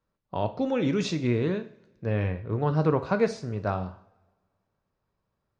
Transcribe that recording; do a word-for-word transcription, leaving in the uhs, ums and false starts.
어, 꿈을 이루시길 네, 응원하도록 하겠습니다.